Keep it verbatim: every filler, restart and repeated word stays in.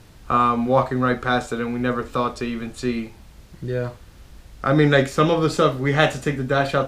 um, walking right past it, and we never thought to even see. Yeah. I mean, like, some of the stuff, we had to take the dash out